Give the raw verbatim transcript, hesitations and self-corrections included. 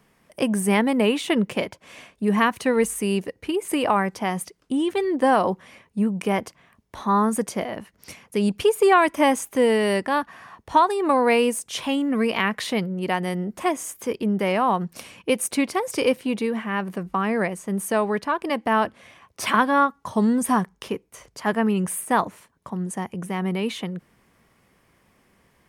Examination kit. You have to receive P C R test even though you get positive. 이 P C R 테스트가 polymerase chain reaction이라는 테스트인데요. It's to test if you do have the virus. And so we're talking about 자가 검사 kit. 자가 meaning self. 검사 examination.